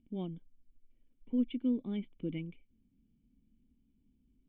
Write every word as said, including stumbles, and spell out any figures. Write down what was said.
one. Portugal iced pudding.